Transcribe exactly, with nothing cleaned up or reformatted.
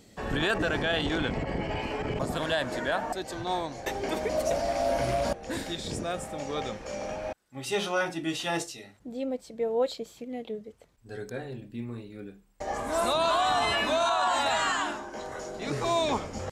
Привет, дорогая Юля. Поздравляем тебя с этим новым две тысячи шестнадцатым годом. Мы все желаем тебе счастья. Дима тебя очень сильно любит. Дорогая и любимая Юля. С Новым годом! Юху!